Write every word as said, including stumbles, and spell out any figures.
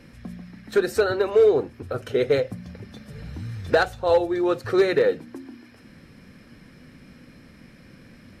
to the sun and the moon. Okay, that's how we was created.